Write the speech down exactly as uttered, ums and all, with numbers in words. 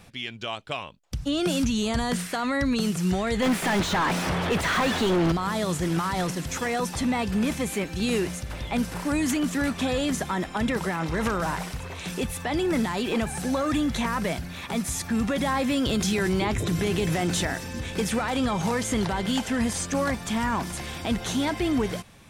champion dot com. In Indiana, summer means more than sunshine. It's hiking miles and miles of trails to magnificent views and cruising through caves on underground river rides. It's spending the night in a floating cabin and scuba diving into your next big adventure. It's riding a horse and buggy through historic towns and camping with